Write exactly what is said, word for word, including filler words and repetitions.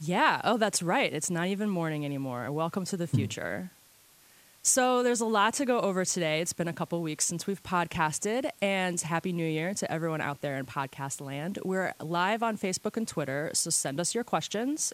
Yeah. Oh, that's right. It's not even morning anymore. Welcome to the future. Mm. So there's a lot to go over today. It's been a couple weeks since we've podcasted, and Happy New Year to everyone out there in podcast land. We're live on Facebook and Twitter, so send us your questions